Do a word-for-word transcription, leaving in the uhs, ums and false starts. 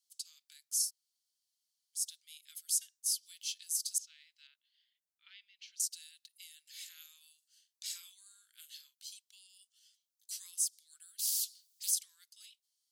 topics interested me ever since, which is to say that I'm interested in how power and how people cross borders historically,